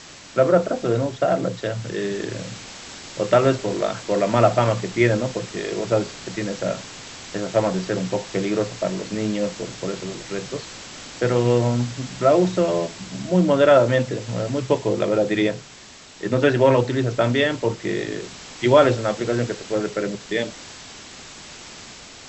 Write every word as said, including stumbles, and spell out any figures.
La verdad trato de no usarla, che. Eh, o tal vez por la, por la mala fama que tiene, ¿no? Porque vos sabes que tiene esa, esa fama de ser un poco peligrosa para los niños, por, por eso de los retos. Pero la uso muy moderadamente, eh, muy poco, la verdad diría. Eh, no sé si vos la utilizas también, porque igual es una aplicación que te puede perder mucho tiempo.